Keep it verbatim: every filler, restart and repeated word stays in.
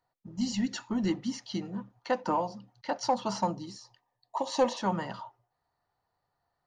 dix-huit rue des Bisquines, quatorze, quatre cent soixante-dix, Courseulles-sur-Mer